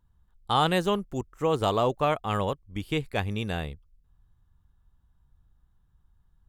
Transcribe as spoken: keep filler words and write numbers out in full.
আন এজন পুত্ৰ জালাউকাৰ আঁৰত বিশেষ কাহিনী নাই।